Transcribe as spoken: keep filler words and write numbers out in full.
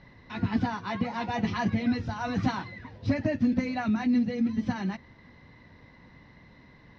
عسى عدي أقعد حال كيمس عبسا شتت انت إلى ما نم زي من لسانك